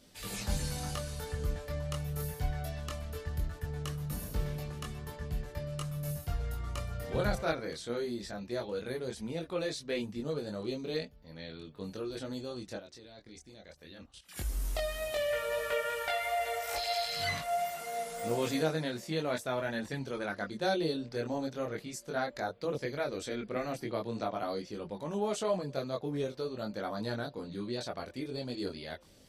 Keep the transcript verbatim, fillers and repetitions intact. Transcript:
Buenas tardes, soy Santiago Herrero, es miércoles veintinueve de noviembre, en el control de sonido dicharachera Cristina Castellanos. Nubosidad en el cielo a esta hora en el centro de la capital y el termómetro registra catorce grados. El pronóstico apunta para hoy cielo poco nuboso, aumentando a cubierto durante la mañana con lluvias a partir de mediodía.